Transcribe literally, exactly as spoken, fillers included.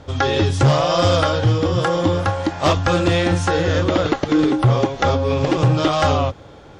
विसारो अपने सेवक को कबू ना